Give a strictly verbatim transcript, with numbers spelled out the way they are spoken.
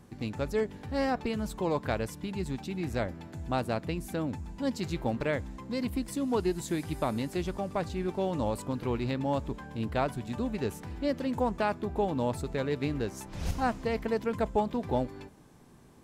O que tem que fazer é apenas colocar as pilhas e utilizar. Mas atenção, antes de comprar, verifique se o modelo do seu equipamento seja compatível com o nosso controle remoto. Em caso de dúvidas, entre em contato com o nosso Televendas. A Tecla Eletrônica ponto com